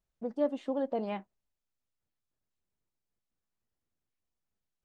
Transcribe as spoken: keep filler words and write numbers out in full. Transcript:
قابلتيها في الشغل تانية؟